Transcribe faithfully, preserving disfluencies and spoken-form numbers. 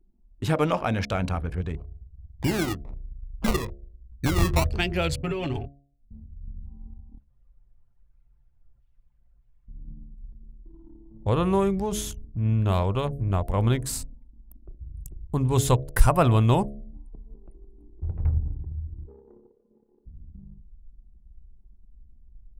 Ich habe noch eine Steintafel für dich. Hier ein paar Tränke als Belohnung. Oder noch irgendwas? Na, oder? Na, brauchen wir nichts. Und was sagt Kavalon noch?